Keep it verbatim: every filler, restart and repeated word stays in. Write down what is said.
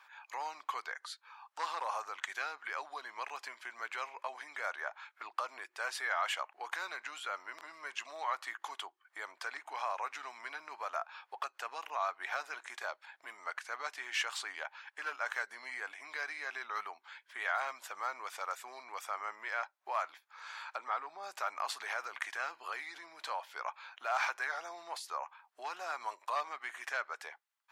رون كودكس. ظهر هذا الكتاب لأول مرة في المجر أو هنغاريا في القرن التاسع عشر، وكان جزءا من مجموعة كتب يمتلكها رجل من النبلاء، وقد تبرع بهذا الكتاب من مكتبته الشخصية إلى الأكاديمية الهنغارية للعلوم في عام ثمان وثلاثين وثمانمائة وألف. المعلومات عن أصل هذا الكتاب غير متوفرة، لا أحد يعلم مصدره ولا من قام بكتابته.